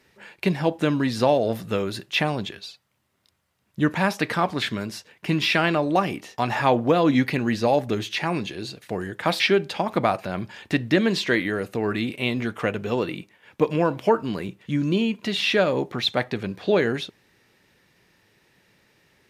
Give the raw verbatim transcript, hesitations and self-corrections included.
can help them resolve those challenges. Your past accomplishments can shine a light on how well you can resolve those challenges for your customers. You should talk about them to demonstrate your authority and your credibility. But more importantly, you need to show prospective employers